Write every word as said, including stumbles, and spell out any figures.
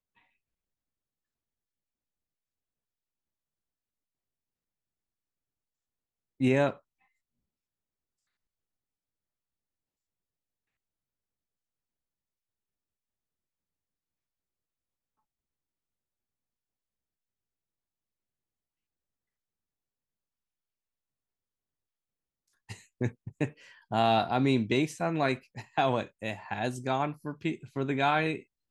Yeah. uh, I mean, based on like how it, it has gone for P- for the guy,